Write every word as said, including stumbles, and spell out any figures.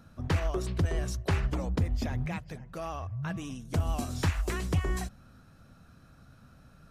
Dos, tres, cuatro, bitch, I got to go. Adiós.